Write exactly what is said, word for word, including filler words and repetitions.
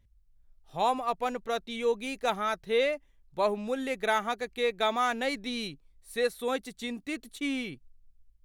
हम अपन प्रतियोगीक हाथे बहुमूल्य ग्राहककेँ गमा नहि दी से सोचि चिन्तित छी।